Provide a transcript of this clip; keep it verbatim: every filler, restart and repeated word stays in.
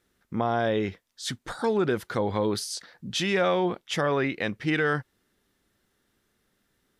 my superlative co-hosts, Gio, Charlie, and Peter.